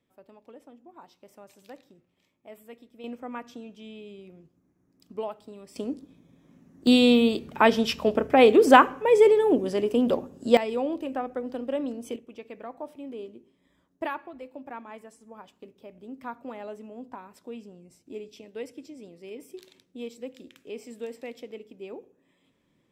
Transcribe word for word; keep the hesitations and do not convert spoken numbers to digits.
Só tem uma coleção de borracha, que são essas daqui. Essas aqui que vem no formatinho de bloquinho assim. E a gente compra pra ele usar, mas ele não usa, ele tem dó. E aí ontem tava perguntando pra mim se ele podia quebrar o cofrinho dele pra poder comprar mais dessas borrachas, porque ele quer brincar com elas e montar as coisinhas. E ele tinha dois kitzinhos, esse e esse daqui. Esses dois foi a tia dele que deu.